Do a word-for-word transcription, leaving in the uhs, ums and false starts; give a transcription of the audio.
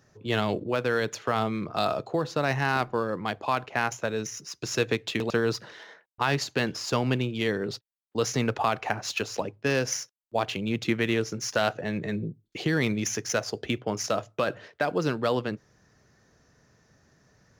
you know, whether it's from a course that I have or my podcast that is specific to listeners, I spent so many years listening to podcasts just like this, watching YouTube videos and stuff, and, and hearing these successful people and stuff. But that wasn't relevant